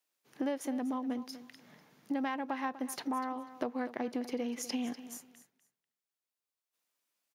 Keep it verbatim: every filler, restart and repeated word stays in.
lives in the moment. No matter what happens tomorrow, the work I do today stands.